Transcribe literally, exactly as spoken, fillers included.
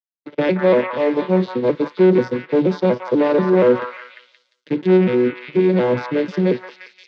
And the person of the students and the soft a lot of work. To do the announcements